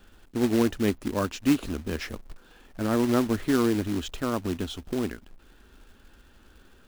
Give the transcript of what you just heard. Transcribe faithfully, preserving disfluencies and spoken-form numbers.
They were going to make the archdeacon a bishop, and I remember hearing that he was terribly disappointed.